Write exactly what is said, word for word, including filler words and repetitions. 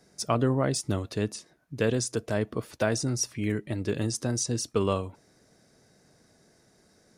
As otherwise noted, that is the type of Dyson sphere in the instances below.